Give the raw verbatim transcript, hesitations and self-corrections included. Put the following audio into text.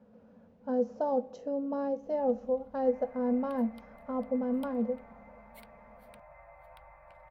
I thought to myself as I made up my mind.